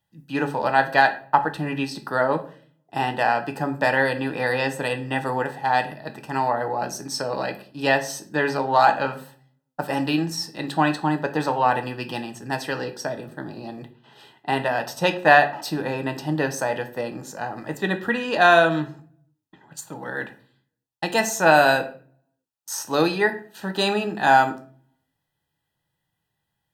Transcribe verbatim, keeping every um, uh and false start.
beautiful. And I've got opportunities to grow and uh, become better in new areas that I never would have had at the kennel where I was. And so, like, yes, there's a lot of, of endings in twenty twenty, but there's a lot of new beginnings, and that's really exciting for me. And and uh, to take that to a Nintendo side of things, um, it's been a pretty, um, what's the word? I guess uh, slow year for gaming. Um,